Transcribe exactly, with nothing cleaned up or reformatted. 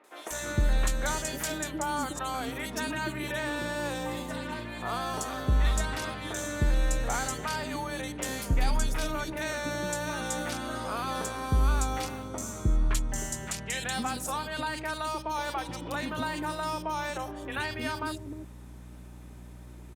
Got me feeling paranoid each and every day. Uh, Light a fire with a gang, yeah, we still okay. Uh, you never saw me like a little boy, but you play me like a little boy, though. You night me on my